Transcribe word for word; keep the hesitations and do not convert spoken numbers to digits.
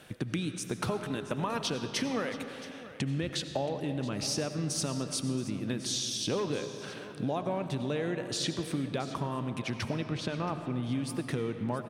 like the beets, the coconut, the matcha, the turmeric, to mix all into my Seven Summit smoothie, and it's so good. Log on to laird superfood dot com and get your twenty percent off when you use the code Mark